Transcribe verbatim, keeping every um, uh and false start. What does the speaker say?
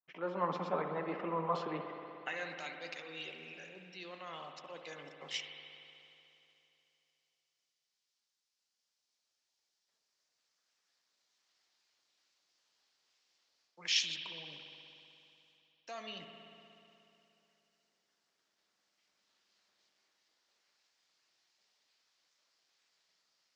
مش لازم مسلسل اجنبي، فيلم مصري. حاجة انت عاجباك قوي ادي وانا اتفرج يعني متقطعش. وش سجون بتاع مين؟